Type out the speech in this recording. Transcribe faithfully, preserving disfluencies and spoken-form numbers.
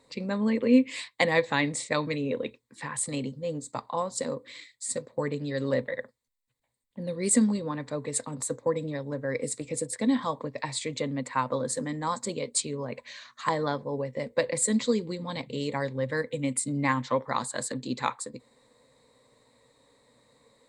watching them lately, and I find so many, like, fascinating things, but also supporting your liver. And the reason we want to focus on supporting your liver is because it's going to help with estrogen metabolism and not to get too like high level with it, but essentially we want to aid our liver in its natural process of detoxification